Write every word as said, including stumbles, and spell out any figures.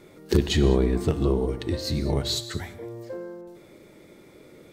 The joy of the Lord is your strength.